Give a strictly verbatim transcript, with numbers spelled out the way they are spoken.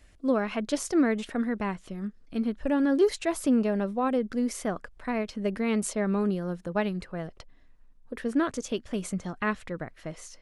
Laura had just emerged from her bathroom and had put on a loose dressing gown of wadded blue silk prior to the grand ceremonial of the wedding toilet, which was not to take place until after breakfast.